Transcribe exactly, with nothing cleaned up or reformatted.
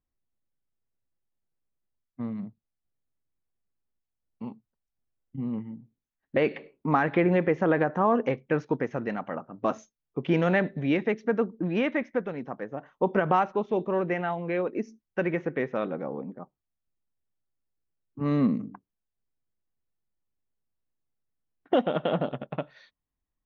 हम्म हम्म like marketing में पैसा लगा था और एक्टर्स को पैसा देना पड़ा था बस, क्योंकि इन्होंने वीएफएक्स पे तो वीएफएक्स पे तो नहीं था पैसा, वो प्रभास को सौ करोड़ देना होंगे और इस तरीके से पैसा लगा वो इनका। हम्म